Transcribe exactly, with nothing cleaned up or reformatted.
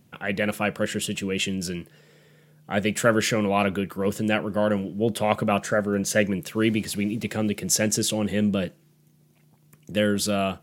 identify pressure situations, and I think Trevor's shown a lot of good growth in that regard, and we'll talk about Trevor in segment three because we need to come to consensus on him, but there's uh,